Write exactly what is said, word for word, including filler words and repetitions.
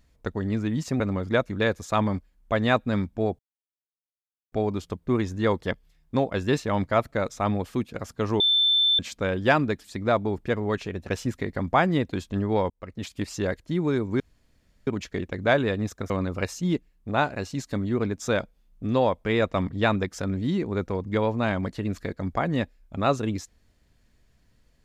такой независимый, на мой взгляд, является самым понятным по поводу структуры сделки. Ну, а здесь я вам кратко самую суть расскажу. Значит, Яндекс всегда был в первую очередь российской компанией, то есть у него практически все активы, выручка и так далее, они сконцентрированы в России на российском юрлице. Но при этом Яндекс.эн.Ви, вот эта вот головная материнская компания, она зарегистрирована